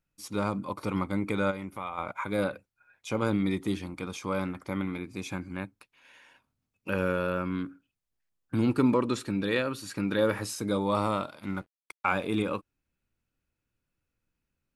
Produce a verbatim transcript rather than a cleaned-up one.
بس دهب اكتر مكان كده ينفع حاجة شبه المديتيشن كده شوية، انك تعمل مديتيشن هناك. أم، ممكن برضو اسكندرية، بس اسكندرية بحس جوها انك عائلي